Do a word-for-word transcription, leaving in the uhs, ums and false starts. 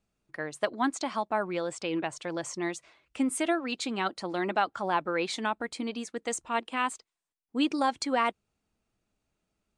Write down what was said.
that wants to help our real estate investor listeners consider reaching out to learn about collaboration opportunities with this podcast. We'd love to add